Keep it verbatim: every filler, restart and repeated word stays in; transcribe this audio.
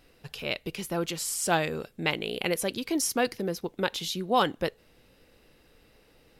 kit because there were just so many. And it's like, you can smoke them as much as you want, but